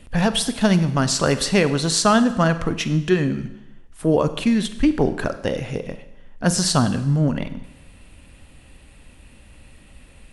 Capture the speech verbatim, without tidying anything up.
Perhaps the cutting of my slave's hair was a sign of my approaching doom, for accused people cut their hair as a sign of mourning.